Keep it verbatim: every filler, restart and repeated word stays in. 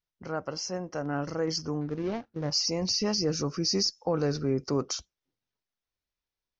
Representen els reis d'Hongria, les ciències i els oficis o les virtuts.